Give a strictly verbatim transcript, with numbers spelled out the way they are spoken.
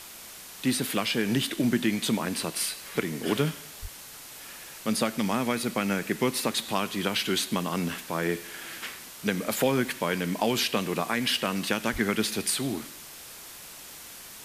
diese Flasche nicht unbedingt zum Einsatz bringen, oder? Man sagt normalerweise bei einer Geburtstagsparty, da stößt man an, bei einem Erfolg, bei einem Ausstand oder Einstand, ja, da gehört es dazu.